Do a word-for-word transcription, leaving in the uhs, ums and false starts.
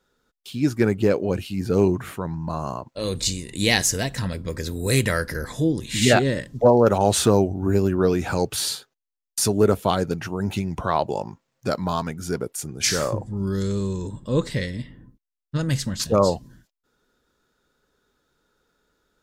he's going to get what he's owed from Mom. Oh, gee. Yeah, so that comic book is way darker. Holy yeah. shit. Well, it also really, really helps solidify the drinking problem that Mom exhibits in the show. True. Okay. Well, that makes more sense. So,